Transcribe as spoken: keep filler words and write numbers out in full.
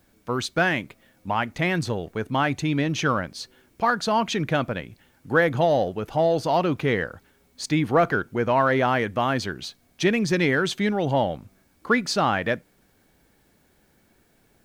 First Bank, Mike Tanzel with My Team Insurance, Parks Auction Company, Greg Hall with Hall's Auto Care, Steve Ruckert with R A I Advisors, Jennings and Ayers Funeral Home, Creekside at